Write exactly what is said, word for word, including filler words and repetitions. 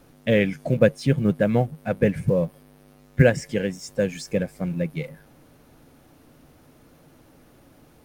Elles combattirent notamment à Belfort, place qui résista jusqu'à la fin de la guerre.